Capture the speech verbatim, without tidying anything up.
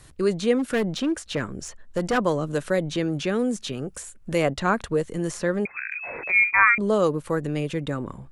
It was Jim Fred Jinx Jones, the double of the Fred Jim Jones Jinx they had talked with in the servant low before the major domo.